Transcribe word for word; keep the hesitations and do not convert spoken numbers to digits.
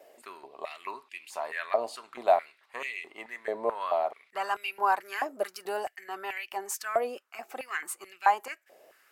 Tuh, lalu tim saya langsung bilang, "Hey, ini memoir." Dalam memoirnya berjudul An American Story, Everyone's Invited,